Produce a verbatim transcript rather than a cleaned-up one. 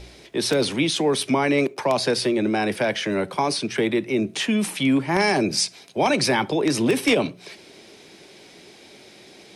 It says resource mining, processing, and manufacturing are concentrated in too few hands. One example is lithium.